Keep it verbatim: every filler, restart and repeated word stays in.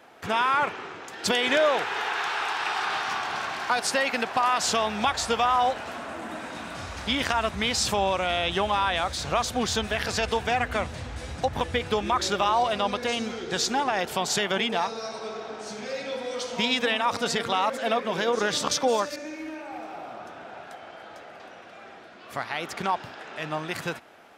Naar twee nul. Uitstekende paas van Max de Waal. Hier gaat het mis voor uh, Jong Ajax. Rasmussen weggezet door Werker. Opgepikt door Max de Waal. En dan meteen de snelheid van Severina. Die iedereen achter zich laat en ook nog heel rustig scoort. Verheid knap. En dan ligt het